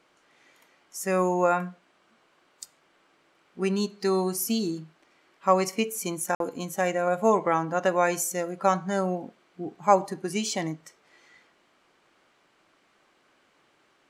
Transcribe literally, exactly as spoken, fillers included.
So um, we need to see how it fits inside, inside our foreground, otherwise uh, we can't know how to position it.